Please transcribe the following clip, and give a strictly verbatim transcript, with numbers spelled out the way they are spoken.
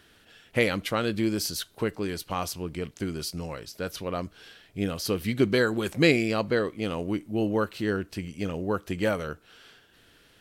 hey, I'm trying to do this as quickly as possible to get through this noise. That's what I'm, you know, so if you could bear with me, I'll bear, you know, we, we'll work here to, you know, work together.